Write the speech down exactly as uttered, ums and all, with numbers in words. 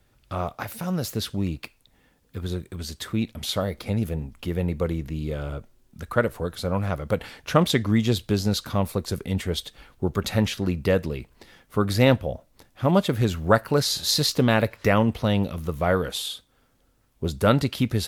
Uh, I found this this week. It was a it was a tweet. I'm sorry, I can't even give anybody the uh, the credit for it because I don't have it. But Trump's egregious business conflicts of interest were potentially deadly. For example, how much of his reckless, systematic downplaying of the virus was done to keep his